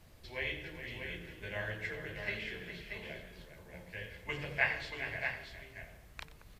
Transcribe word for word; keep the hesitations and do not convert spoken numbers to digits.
persuade the reader that our interpretation is correct, okay, with the facts we have.